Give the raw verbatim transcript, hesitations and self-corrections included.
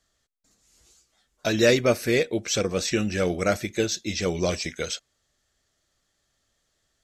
Allà hi va fer observacions geogràfiques i geològiques.